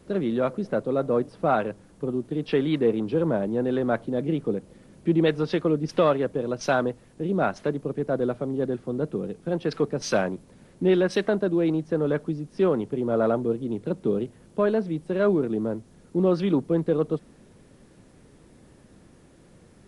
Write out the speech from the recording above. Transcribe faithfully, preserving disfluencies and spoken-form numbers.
Treviglio ha acquistato la Deutz Fahr, produttrice leader in Germania nelle macchine agricole. Più di mezzo secolo di storia per la Same, rimasta di proprietà della famiglia del fondatore, Francesco Cassani. Nel settantadue iniziano le acquisizioni, prima la Lamborghini Trattori, poi la svizzera Hurlimann, uno sviluppo interrotto